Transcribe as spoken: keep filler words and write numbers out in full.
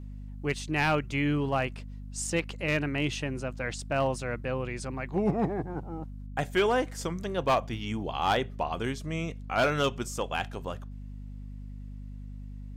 which now do like sick animations of their spells or abilities. I'm like, ooh. I feel like something about the U I bothers me. I don't know if it's the lack of like